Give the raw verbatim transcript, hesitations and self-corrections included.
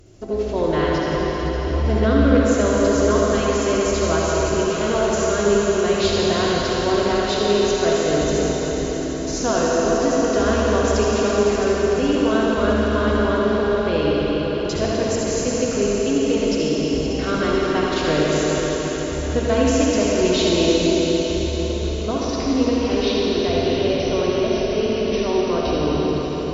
Format. The number itself does not make sense to us if we cannot assign information about it to what it actually expresses. So, what does the diagnostic drone code P one one five one four B interpret specifically for Infiniti car manufacturers? The basic definition is lost communication with a P S or an S P control module.